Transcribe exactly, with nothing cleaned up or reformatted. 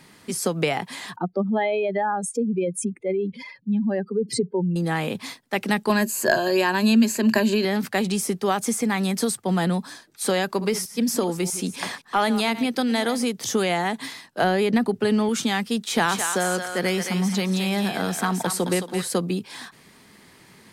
sobě. A tohle je jedna z těch věcí, které mě ho jakoby připomínají. Tak nakonec já na něj myslím každý den, v každé situaci si na něco vzpomenu, co jakoby s tím souvisí. Ale nějak mě to nerozjitřuje. Jednak uplynul už nějaký čas, který samozřejmě je sám o sobě působí.